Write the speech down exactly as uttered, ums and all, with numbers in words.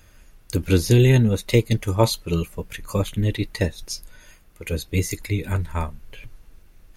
The Brazilian was taken to hospital for precautionary tests but was basically unharmed.